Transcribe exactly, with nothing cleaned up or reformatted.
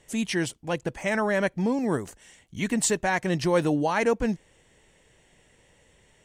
features like the panoramic moonroof. You can sit back and enjoy the wide open